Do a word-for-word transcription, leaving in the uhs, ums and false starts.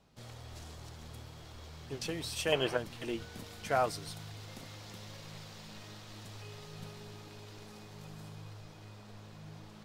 It's a shame they don't killy trousers.